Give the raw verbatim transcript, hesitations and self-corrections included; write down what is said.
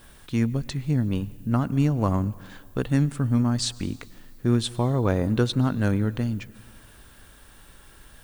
you but to hear me, not me alone, but him for whom I speak, who is far away and does not know your danger.